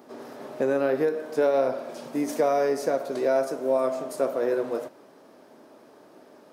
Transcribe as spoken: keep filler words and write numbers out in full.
And then I hit uh, these guys after the acid wash and stuff. I hit them with